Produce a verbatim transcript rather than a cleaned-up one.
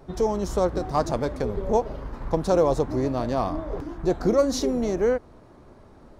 국정원 뉴스 할 때 다 자백해놓고 검찰에 와서 부인하냐. 이제 그런 심리를